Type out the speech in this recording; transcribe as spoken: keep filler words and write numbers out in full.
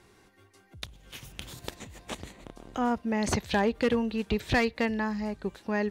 अब मैं इसे फ्राई करूँगी। डीप फ्राई करना है। Cooking oil